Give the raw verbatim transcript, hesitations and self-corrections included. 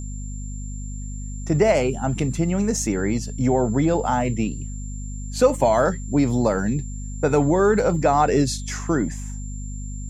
Today, I'm continuing the series, Your Real I D. So far, we've learned that the Word of God is truth.